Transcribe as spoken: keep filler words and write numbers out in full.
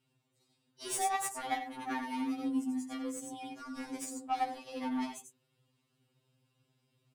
Hizo la escuela primaria en el mismo establecimiento donde su padre era maestro.